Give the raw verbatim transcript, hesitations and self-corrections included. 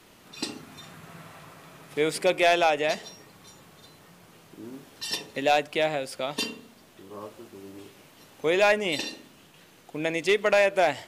फिर उसका क्या इलाज है? इलाज क्या है उसका? कोई इलाज नहीं है, कुंडा नीचे ही पड़ा रहता है।